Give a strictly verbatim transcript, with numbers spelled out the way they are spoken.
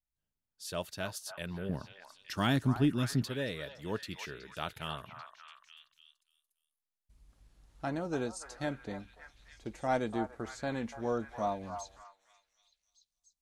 self-tests, and more. Try a complete lesson today at your teacher dot com. I know that it's tempting to try to do percentage word problems